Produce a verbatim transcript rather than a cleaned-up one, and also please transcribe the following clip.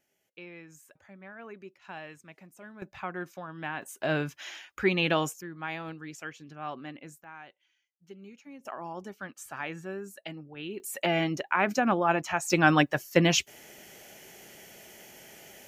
is primarily because my concern with powdered formats of prenatals through my own research and development is that the nutrients are all different sizes and weights. And I've done a lot of testing on like the finished